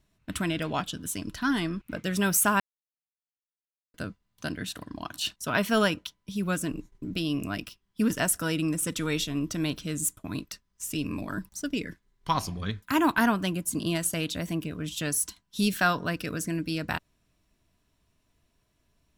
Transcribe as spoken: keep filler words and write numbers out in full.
a tornado watch at the same time, but there's no side the thunderstorm watch. So I feel like he wasn't being like, he was escalating the situation to make his point seem more severe. Possibly. I don't I don't think it's an E S H. I think it was just, he felt like it was going to be a bad